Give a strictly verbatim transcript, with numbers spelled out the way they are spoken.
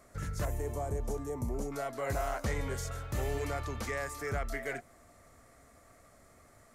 साडे बारे बोले मुंह ना बना एनस, मुंह ना तू गैस तेरा बिगड़